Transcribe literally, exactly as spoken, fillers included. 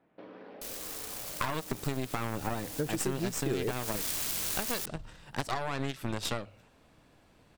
I was completely fine with. I like. Don't you as soon as, as soon as you got, like, that's it. That's all I need from this show.